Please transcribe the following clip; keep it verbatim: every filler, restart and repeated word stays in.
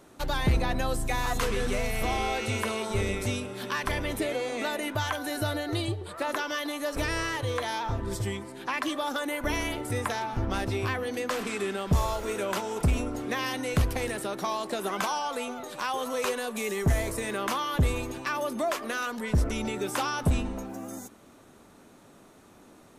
I ain't got no sky limit, yeah, four G's on yeah, G. I trap into the bloody bottoms is underneath, cause all my niggas got it out the streets. I keep a hundred racks inside my jeans. I remember hitting them all with the whole team. Now nigga can't answer call cause I'm balling. I was waking up getting racks in the morning. I was broke, now I'm rich, these niggas salty.